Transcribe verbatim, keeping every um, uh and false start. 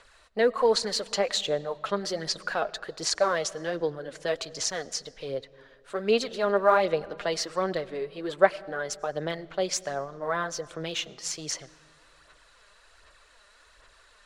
No coarseness of texture nor clumsiness of cut could disguise the nobleman of thirty descents, it appeared, for immediately on arriving at the place of rendezvous, he was recognized by the men placed there on Morin's information to seize him.